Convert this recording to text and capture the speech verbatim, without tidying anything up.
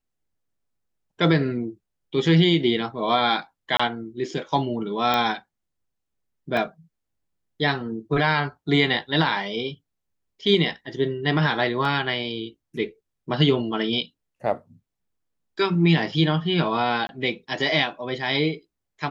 ก็เป็นตัวช่วยที่ดีเนอะแบบว่าการรีเสิร์ชข้อมูลหรือว่าแบบอย่างเวลาเรียนเนี่ยหลายๆที่เนี่ยอาจจะเป็นในมหาลัยหรือว่าในเด็กมัธยมอะไรอย่างนี้ครับก็มีหลายที่เนาะที่แบบว่าเด็กอาจจะแอบเอาไปใช้